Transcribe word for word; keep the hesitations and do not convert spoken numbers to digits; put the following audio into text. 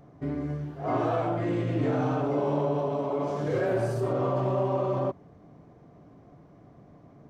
A minha voz é só